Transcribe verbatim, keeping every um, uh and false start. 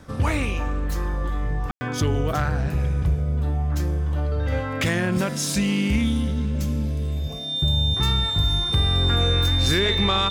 way. So I cannot see. Take my